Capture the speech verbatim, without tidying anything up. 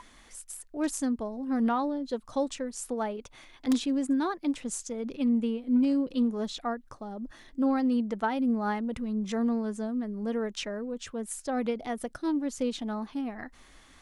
were simple, her knowledge of culture slight, and she was not interested in the New English Art Club, nor in the dividing line between journalism and literature, which was started as a conversational hare.